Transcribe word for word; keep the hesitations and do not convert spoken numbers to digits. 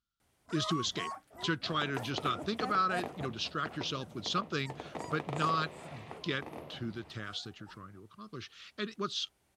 is to escape, to try to just not think about it, you know, distract yourself with something, but not get to the task that you're trying to accomplish. And what's